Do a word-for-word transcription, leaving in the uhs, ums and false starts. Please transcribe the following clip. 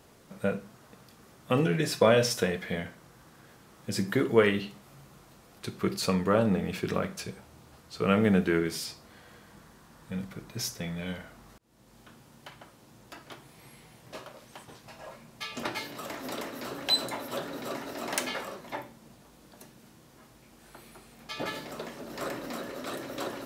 that under this bias tape here is a good way to put some branding if you'd like to. So what I'm going to do is I'm going to put this thing there.